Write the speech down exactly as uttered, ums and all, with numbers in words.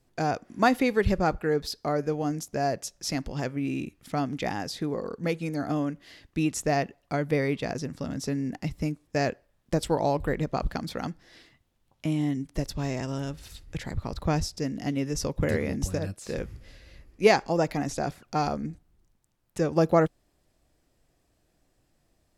uh, my favorite hip hop groups are the ones that sample heavy from jazz, who are making their own beats that are very jazz influenced. And I think that that's where all great hip hop comes from. And that's why I love A Tribe Called Quest and any of the Soulquarians that, the, yeah, all that kind of stuff. Um, the like water.